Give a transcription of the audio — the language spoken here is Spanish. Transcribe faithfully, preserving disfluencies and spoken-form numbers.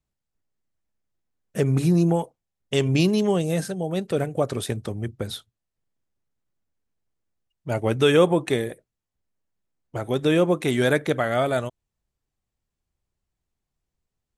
En mínimo, en mínimo en ese momento eran cuatrocientos mil pesos. Me acuerdo yo porque, me acuerdo yo porque yo era el que pagaba la nómina.